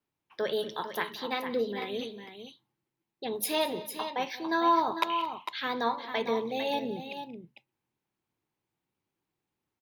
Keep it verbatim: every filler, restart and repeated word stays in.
ตัวเองออกจากที่นั่นดูไหมอย่างเช่นออกไปข้างนอกพาน้องไปเดินเล่น